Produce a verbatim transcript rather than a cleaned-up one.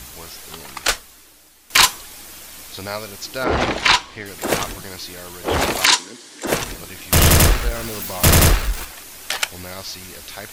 was in. So now that it's done, here at the top we're going to see our original document. But if you scroll down to the bottom, we'll now see a type